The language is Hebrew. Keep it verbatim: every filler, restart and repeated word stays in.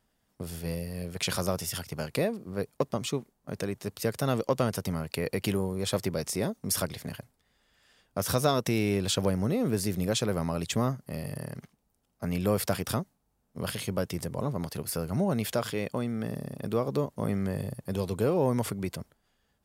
וכשחזרתי שיחקתי בהרכב, ועוד פעם שוב, הייתה לי פציעה קטנה, ועוד פעם יצאתי מהרכב, כאילו ישבתי ביציאה, משחק לפני כן. אז חזרתי לשבוע אימונים, וזיו ניגש אליי ואמר לי, תשמע, אני לא אפתח איתך, ואחרי חיבדתי את זה בעולם, ואמרתי לו, בסדר גמור, אני אפתח או עם אדוארדו, או עם אדוארדו גררו, או עם אופק ביטון.